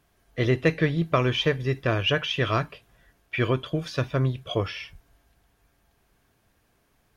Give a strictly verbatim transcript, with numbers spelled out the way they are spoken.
Elle est accueillie par le chef d'État Jacques Chirac, puis retrouve sa famille proche.